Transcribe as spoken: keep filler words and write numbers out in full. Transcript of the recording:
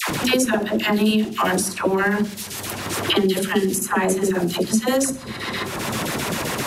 These up at any art store in different sizes and thicknesses.